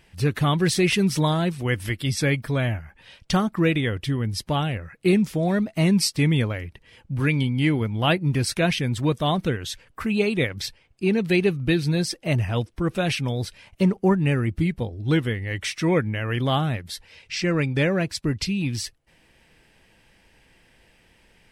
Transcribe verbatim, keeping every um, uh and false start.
to Conversations Live with Vicki Saint Clair. Talk radio to inspire, inform, and stimulate, bringing you enlightened discussions with authors, creatives, innovative business and health professionals, and ordinary people living extraordinary lives, sharing their expertise